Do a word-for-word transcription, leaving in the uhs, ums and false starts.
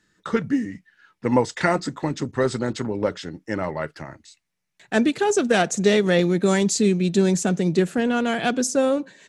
could be the most consequential presidential election in our lifetimes. And because of that, today, Ray, we're going to be doing something different on our episode.